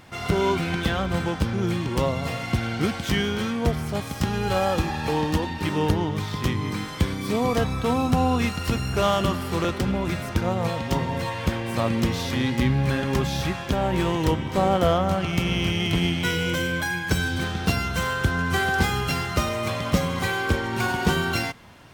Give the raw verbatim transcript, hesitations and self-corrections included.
今夜の僕は宇宙をさすらうとを希望し、それともいつかのそれともいつかの寂しい目をした酔っ払い、